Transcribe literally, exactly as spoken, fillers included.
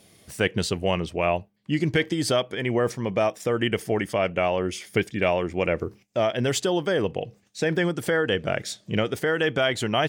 thickness of one as well. You can pick these up anywhere from about thirty to forty-five dollars, fifty dollars, whatever. Uh, and they're still available. Same thing with the Faraday bags. You know, the Faraday bags are nice